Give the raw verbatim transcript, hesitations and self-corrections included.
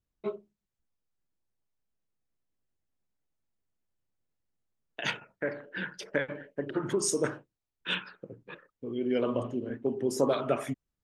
Cioè, è composto da... Non mi ricordo la battuta, è composta da, da